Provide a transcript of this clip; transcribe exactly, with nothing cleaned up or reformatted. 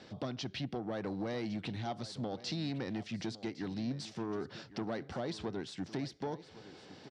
a bunch of people right away. You can have a small team, and if you just get your leads for the right price, whether it's through Facebook